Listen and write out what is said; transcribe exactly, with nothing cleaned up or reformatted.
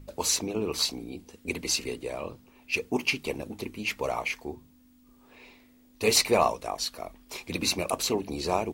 osmělil snít, kdybys věděl, že určitě neutrpíš porážku? To je skvělá otázka. Kdybys měl absolutní záruku,